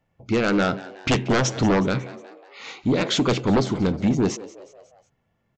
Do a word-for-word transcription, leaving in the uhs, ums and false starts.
opiera na piętnastu nogach, jak szukać pomysłów na biznes